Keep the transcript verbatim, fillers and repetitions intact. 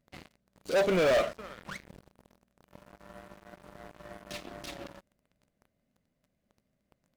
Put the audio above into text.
Let's open it up.